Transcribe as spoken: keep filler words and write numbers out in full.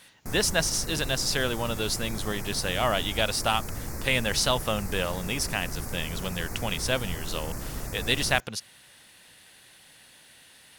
This necess isn't necessarily one of those things where you just say, all right, you got to stop paying their cell phone bill and these kinds of things when they're twenty-seven years old. They just happen to